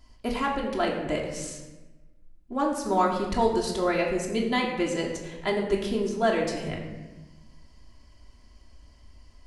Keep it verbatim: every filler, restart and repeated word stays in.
It happened like this. Once more he told the story of his midnight visit and of the king's letter to him.